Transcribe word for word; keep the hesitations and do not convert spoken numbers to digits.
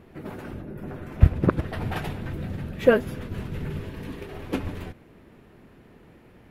Schutz.